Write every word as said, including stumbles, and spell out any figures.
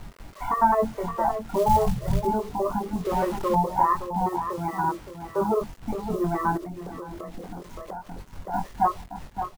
has the full beautiful hunky dory gold accent and the whole stitching around it.